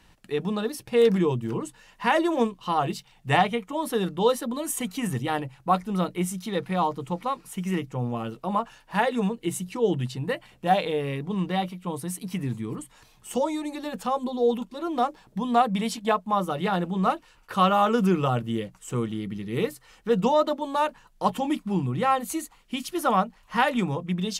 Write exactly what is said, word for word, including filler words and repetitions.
E, bunlara biz P bloğu diyoruz. Helyumun hariç değerlik elektron sayıları dolayısıyla bunların sekizdir. Yani baktığımız zaman S iki ve P altı toplam sekiz elektron vardır. Ama helyumun S iki olduğu için de değer, e, bunun değerlik elektron sayısı ikidir diyoruz. Son yörüngeleri tam dolu olduklarından bunlar bileşik yapmazlar. Yani bunlar kararlıdırlar diye söyleyebiliriz. Ve doğada bunlar atomik bulunur. Yani siz hiçbir zaman helyumu bir bileşik